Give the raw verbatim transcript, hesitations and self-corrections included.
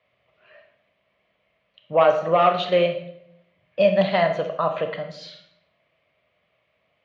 was largely in the hands of Africans.